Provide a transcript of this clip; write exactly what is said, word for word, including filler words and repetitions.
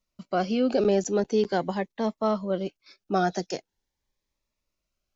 ފަހިޔުގެ މޭޒުމަތީގައި ބަހައްޓާފައި ހުރި މާތަކެއް